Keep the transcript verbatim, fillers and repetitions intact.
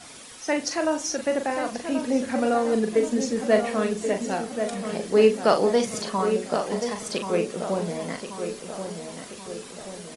So tell us a bit about the people who come along and the businesses they're trying to set up. Okay, we've got all this time, we've got a fantastic group of women.